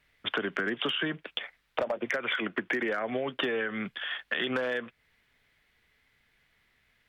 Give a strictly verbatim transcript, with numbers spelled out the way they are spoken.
δεύτερη περίπτωση. Πραγματικά τα συλληπιτήριά μου και είναι